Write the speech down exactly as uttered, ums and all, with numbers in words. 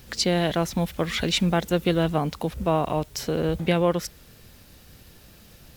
gdzie rozmów poruszaliśmy bardzo wiele wątków, bo od białoruskiego